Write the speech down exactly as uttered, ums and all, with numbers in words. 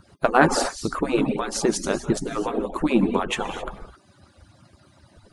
Alas, the queen, my sister, is no longer queen, my child.